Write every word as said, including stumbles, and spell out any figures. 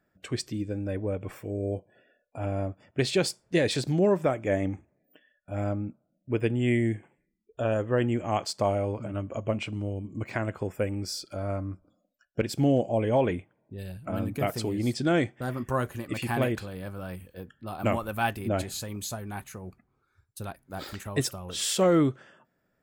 twisty than they were before. Uh, but it's just, yeah, it's just more of that game um, with a new, uh, very new art style and a, a bunch of more mechanical things. Um, but it's more Ollie Ollie. Yeah, I mean, um, that's all you need to know. They haven't broken it mechanically, have they? It, like, and no, what they've added no. just seems so natural to that, that control it's style. It's so